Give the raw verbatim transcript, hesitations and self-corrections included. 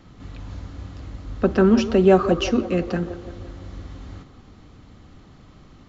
потому что я хочу это